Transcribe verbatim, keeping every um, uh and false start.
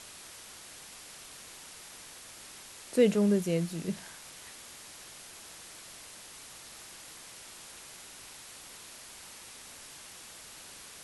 最终的结局。